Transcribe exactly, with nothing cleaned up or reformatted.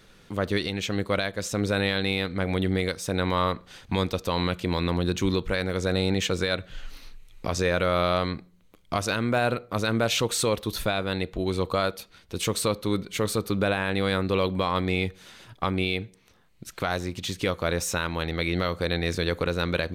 vagy hogy én is, amikor elkezdtem zenélni, meg mondjuk még szerintem a, mondhatom, meg kimondom, hogy a Jude Law projektnek az elején is azért, azért az ember, az ember sokszor tud felvenni pózokat, tehát sokszor tud, sokszor tud beleállni olyan dologba, ami, ami kvázi kicsit ki akarja számolni, meg így meg akarja nézni, hogy akkor az emberek